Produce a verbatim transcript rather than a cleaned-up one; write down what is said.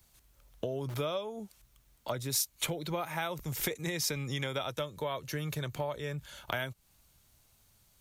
although I just talked about health and fitness and, you know, that I don't go out drinking and partying, I am